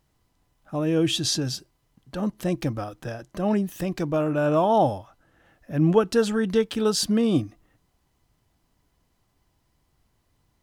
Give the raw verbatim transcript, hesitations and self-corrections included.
Alyosha says, don't think about that. Don't even think about it at all. And what does ridiculous mean?